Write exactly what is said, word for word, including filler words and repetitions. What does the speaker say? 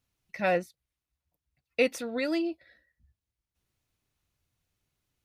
'Cause it's really